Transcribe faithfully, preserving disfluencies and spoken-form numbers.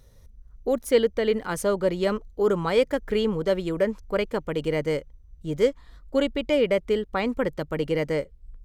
உட்செலுத்தலின் அசௌகரியம் ஒரு மயக்க கிரீம் உதவியுடன் குறைக்கப்படுகிறது, இது குறிப்பிட்ட இடத்தில் பயன்படுத்தப்படுகிறது.